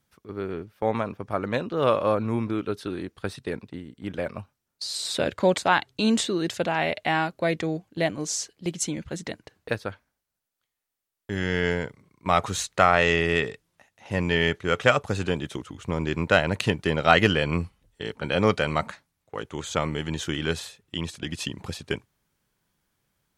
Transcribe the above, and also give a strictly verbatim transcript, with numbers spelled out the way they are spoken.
øh, formand for parlamentet, og nu midlertidig præsident i, i landet. Så et kort svar, entydigt for dig, er Guaidó landets legitime præsident? Ja, tak. Øh, Markus, der øh, han øh, blev erklæret præsident i to tusind nitten, der anerkendte en række lande, øh, blandt andet Danmark, Guaidó som Venezuelas eneste legitime præsident.